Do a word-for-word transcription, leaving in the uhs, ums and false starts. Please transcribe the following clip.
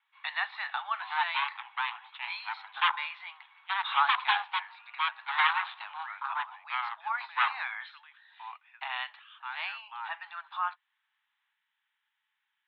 And that's it. I want to thank these amazing podcasters because I've been friends with them for a couple of weeks or years, and they have been doing podcasts.